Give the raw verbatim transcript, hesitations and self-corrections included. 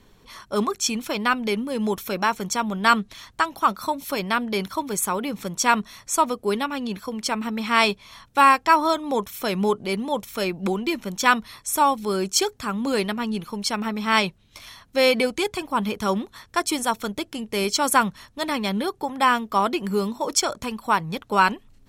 ở mức chín phẩy năm đến mười một phẩy ba phần trăm một năm, tăng khoảng không phẩy năm đến không phẩy sáu điểm phần trăm so với cuối năm hai nghìn không trăm hai mươi hai và cao hơn một phẩy một đến một phẩy bốn điểm phần trăm so với trước tháng mười năm hai nghìn không trăm hai mươi hai. Về điều tiết thanh khoản hệ thống, các chuyên gia phân tích kinh tế cho rằng Ngân hàng Nhà nước cũng đang có định hướng hỗ trợ thanh khoản nhất quán.